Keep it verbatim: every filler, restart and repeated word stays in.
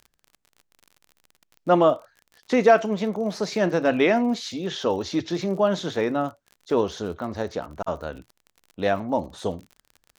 那么这家中兴公司现在的联席首席执行官是谁呢？就是刚才讲到的梁孟松。